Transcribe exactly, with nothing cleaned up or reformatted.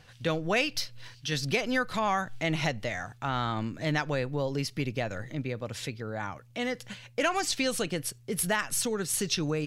Don't wait. Just get in your car and head there. Um, and that way we'll at least be together and be able to figure it out. And it, it almost feels like it's, it's that sort of situation.